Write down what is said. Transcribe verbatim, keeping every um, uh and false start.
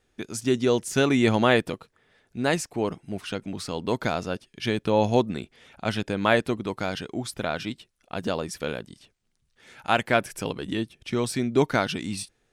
zdedil celý jeho majetok. Najskôr mu však musel dokázať, že je toho hodný a že ten majetok dokáže ustrážiť a ďalej zveľadiť. Arkád chcel vedieť, či ho syn dokáže ísť